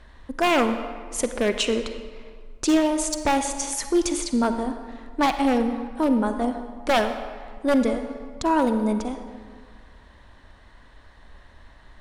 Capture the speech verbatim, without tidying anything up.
"Go," said Gertrude. "Dearest, best, sweetest mother, my own, own mother, go. Linda, darling Linda."